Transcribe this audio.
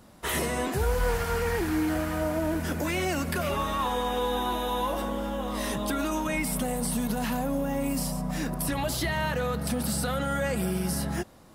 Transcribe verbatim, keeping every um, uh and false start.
And on and on we'll go, through the wastelands, through the highways, till my shadow turns to sun rays.